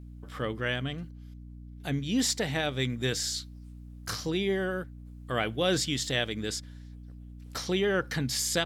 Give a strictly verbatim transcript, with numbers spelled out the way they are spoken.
programming. I'm used to having this clear, or I was used to having this clear conceptual